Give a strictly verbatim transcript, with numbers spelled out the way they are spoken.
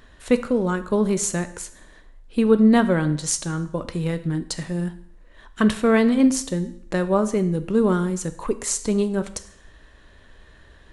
Fickle like all his sex, he would never understand what he had meant to her, and for an instant there was in the blue eyes a quick stinging of t-